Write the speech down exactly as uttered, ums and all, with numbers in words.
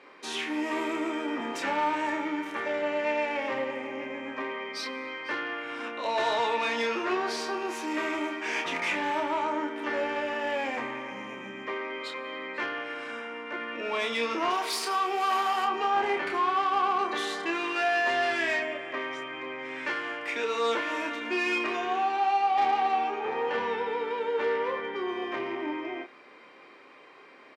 When you love someone but it goes to waste, could it be wrong?